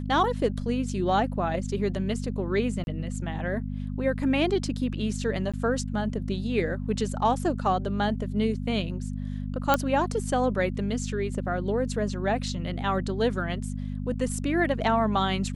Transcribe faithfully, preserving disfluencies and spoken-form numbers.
Now if it please you likewise to hear the mystical reason in this matter, we are commanded to keep Easter in the first month of the year, which is also called the month of new things, because we ought to celebrate the mysteries of our Lord's resurrection and our deliverance with the spirit of our minds